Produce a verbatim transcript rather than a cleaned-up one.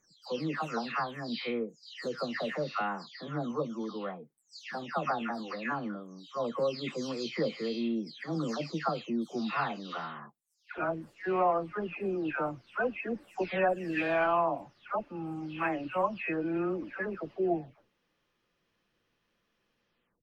คนมีทั้งหลังคาเงินคือเลยต้องใช้ไฟฟ้าเงินร่วมอยู่ด้วยทางชาวบ้านบ้านหวยนั่งหนึ่งโปรโตยี่ถึงเอเชียเสรีในหมู่วันที่เข้าสู่กุมภาพันธ์นี่ว่าการที่ว่าไปที่ก็ไปชิดผู้แทนอยู่แล้วครับใหม่ท้องเฉินก็ได้กับผู้